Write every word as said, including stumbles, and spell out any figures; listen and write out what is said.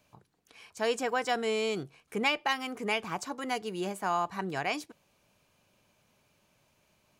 저희 제과점은 그날 빵은 그날 다 처분하기 위해서 밤 열한 시